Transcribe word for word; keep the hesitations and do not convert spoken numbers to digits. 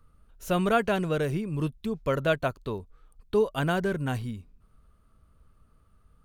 सम्राटांवरही मृत्यू पडदा टाकतो, तो अनादर नाही.